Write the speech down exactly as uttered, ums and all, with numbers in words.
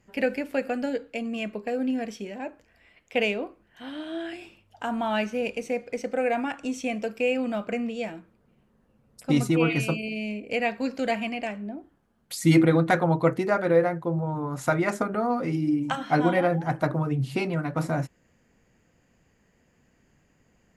Creo que fue cuando en mi época de universidad, creo. Ay, amaba ese, ese, ese programa y siento que uno aprendía. Sí, Como sí, porque son, que era cultura general, ¿no? sí, preguntas como cortitas, pero eran como, ¿sabías o no? Y algunas Ajá. eran hasta como de ingenio, una cosa así.